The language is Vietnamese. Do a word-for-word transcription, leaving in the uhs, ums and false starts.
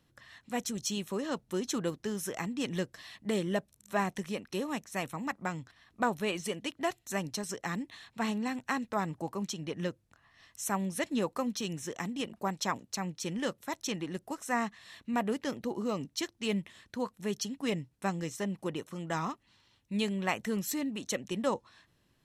và chủ trì phối hợp với chủ đầu tư dự án điện lực để lập và thực hiện kế hoạch giải phóng mặt bằng, bảo vệ diện tích đất dành cho dự án và hành lang an toàn của công trình điện lực. Song rất nhiều công trình dự án điện quan trọng trong chiến lược phát triển điện lực quốc gia mà đối tượng thụ hưởng trước tiên thuộc về chính quyền và người dân của địa phương đó, nhưng lại thường xuyên bị chậm tiến độ,